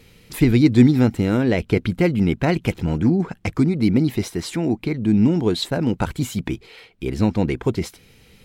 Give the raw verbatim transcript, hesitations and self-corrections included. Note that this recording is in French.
Février deux mille vingt et un, la capitale du Népal, Katmandou, a connu des manifestations auxquelles de nombreuses femmes ont participé et elles entendaient protester